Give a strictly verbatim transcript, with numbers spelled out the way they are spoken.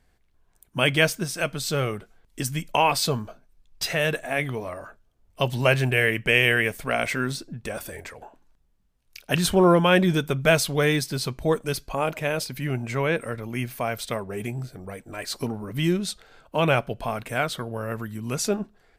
My guest this episode is the awesome Ted Aguilar of legendary Bay Area thrashers Death Angel. I just want to remind you that the best ways to support this podcast, if you enjoy it, are to leave five-star ratings and write nice little reviews on Apple Podcasts or wherever you listen.